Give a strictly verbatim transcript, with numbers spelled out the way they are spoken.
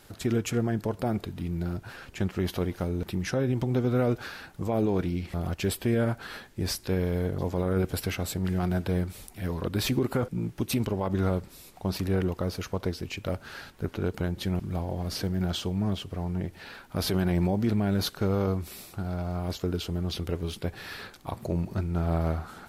acțiile cele mai importante din Centrul Istoric al Timișoarei. Din punct de vedere al valorii acestuia, este o valoare de peste șase milioane de euro. Desigur că puțin probabil că consilierii locali să-și poată exercita dreptul de preemțiune la o asemenea sumă asupra unui asemenea imobil, mai ales că astfel de sume nu sunt prevăzute acum în